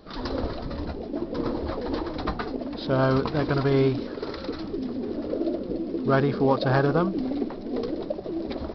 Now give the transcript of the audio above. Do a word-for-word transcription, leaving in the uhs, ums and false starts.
So they're going to be ready for what's ahead of them.